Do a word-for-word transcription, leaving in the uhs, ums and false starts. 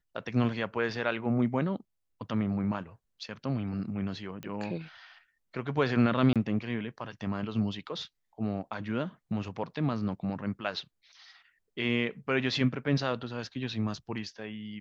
La tecnología puede ser algo muy bueno o también muy malo, ¿cierto? Muy, muy nocivo. Yo Ok. creo que puede ser una herramienta increíble para el tema de los músicos, como ayuda, como soporte, más no como reemplazo. Eh, pero yo siempre he pensado, tú sabes que yo soy más purista y